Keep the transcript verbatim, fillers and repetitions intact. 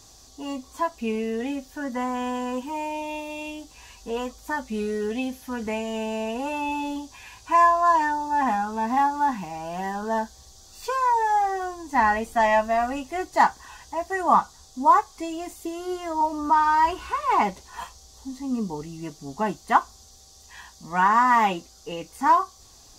It's a beautiful day. It's a beautiful day. Hello, hello, hello, hello, hello. 슝! 잘했어요. Very good job. Everyone, what do you see on my head? 선생님 머리 위에 뭐가 있죠? Right, it's a